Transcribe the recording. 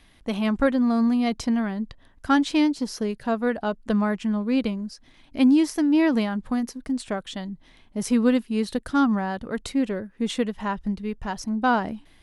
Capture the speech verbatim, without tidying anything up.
The hampered and lonely itinerant conscientiously covered up the marginal readings and used them merely on points of construction, as he would have used a comrade or tutor who should have happened to be passing by.